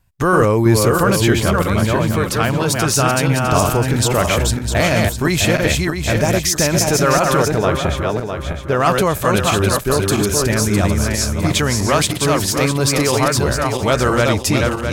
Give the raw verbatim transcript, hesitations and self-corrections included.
Burrow is a furniture company known for timeless design, thoughtful construction, and free shipping, and that extends to their outdoor collection. Their outdoor furniture is built to withstand the elements, featuring rust-proof stainless steel hardware, weather-ready teak,